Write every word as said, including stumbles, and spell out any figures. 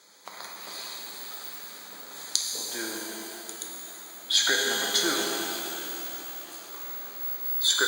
We'll do script number two. Script